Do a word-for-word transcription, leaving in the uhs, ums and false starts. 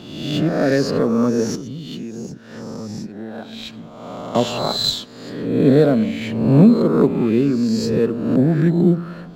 E parece que algumas delas ao passo. Primeiramente, nunca procurei o Ministério Público